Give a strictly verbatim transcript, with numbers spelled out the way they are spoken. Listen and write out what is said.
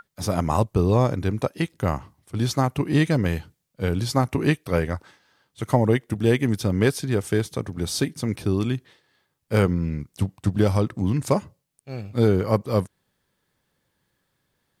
altså er meget bedre end dem, der ikke gør. For lige snart du ikke er med, øh, lige snart du ikke drikker, så kommer du ikke, du bliver ikke inviteret med til de her fester, du bliver set som kedelig, øhm, du, du bliver holdt udenfor. Mm. Øh, og, og